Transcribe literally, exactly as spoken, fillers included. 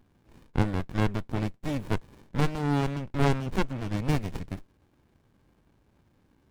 al club collettivo, ma hanno, hanno avuto degli inediti.